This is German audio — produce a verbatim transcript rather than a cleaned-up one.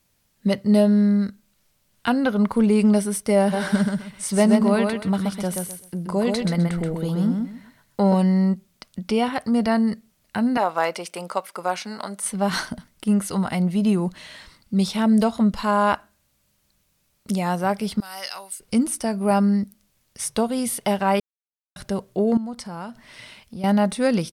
Mit einem anderen Kollegen, das ist der Sven, Sven Gold, Gold mache ich das, das Gold-Mentoring. Und der hat mir dann anderweitig den Kopf gewaschen. Und zwar ging es um ein Video. Mich haben doch ein paar, ja, sag ich mal, auf Instagram Stories erreicht. Ich dachte, oh Mutter, ja natürlich,